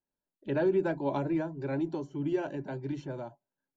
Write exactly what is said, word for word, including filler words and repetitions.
Erabilitako harria granito zuria eta grisa da.